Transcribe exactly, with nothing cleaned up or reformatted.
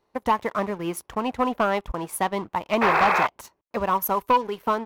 of Doctor Underly's twenty twenty-five twenty-seven biennial budget. It would also fully fund